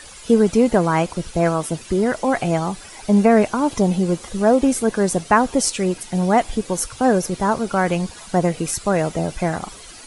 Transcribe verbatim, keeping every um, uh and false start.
He would do the like with barrels of beer or ale, and very often he would throw these liquors about the streets and wet people's clothes without regarding whether he spoiled their apparel.